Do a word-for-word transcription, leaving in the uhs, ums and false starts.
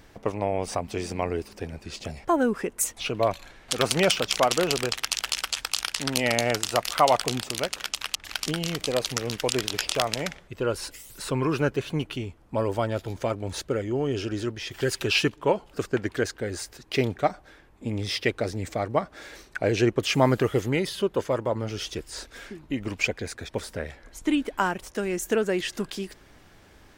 Na pewno sam coś zmaluję tutaj na tej ścianie. Paweł Hyc. Trzeba rozmieszać farbę, żeby nie zapchała końcówek. I teraz możemy podejść do ściany. I teraz są różne techniki malowania tą farbą w sprayu. Jeżeli zrobi się kreskę szybko, to wtedy kreska jest cienka i nie ścieka z niej farba. A jeżeli podtrzymamy trochę w miejscu, to farba może ściec i grubsza kreska powstaje. Street art to jest rodzaj sztuki,